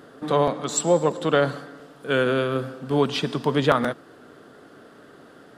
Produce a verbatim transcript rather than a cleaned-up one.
To słowo, które było dzisiaj tu powiedziane,